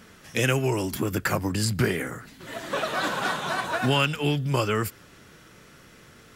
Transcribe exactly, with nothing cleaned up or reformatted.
In a world where the cupboard is bare, one old mother